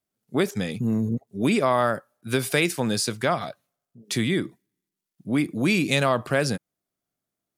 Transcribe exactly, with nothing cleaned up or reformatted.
with me, mm-hmm. we are the faithfulness of God to you. We, we in our presence